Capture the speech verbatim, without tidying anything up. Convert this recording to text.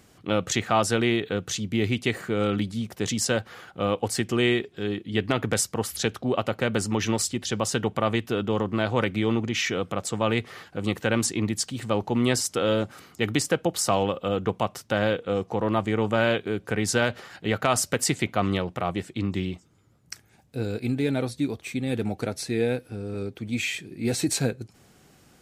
přicházely příběhy těch lidí, kteří se ocitli jednak bez prostředků a také bez možnosti třeba se dopravit do rodného regionu, když pracovali v některém z indických velkoměst. Jak byste popsal dopad té koronavirové krize? Jaká specifika měl právě v Indii? Indie na rozdíl od Číny je demokracie, tudíž je sice